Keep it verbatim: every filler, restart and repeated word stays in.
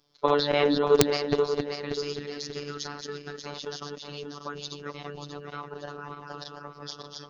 Posem los dedos de les illes que els altres mateixos són filimons i no veiem davant dels professors.